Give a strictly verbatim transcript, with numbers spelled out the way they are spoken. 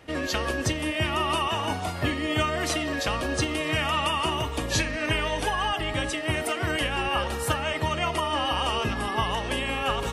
上交，女儿心上交，石榴花的个结字儿呀，赛过了玛瑙呀。